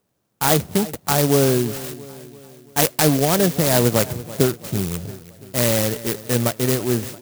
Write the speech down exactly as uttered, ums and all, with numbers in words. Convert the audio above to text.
I think I was, I, I want to say I was like thirteen, and it, and, my, and it was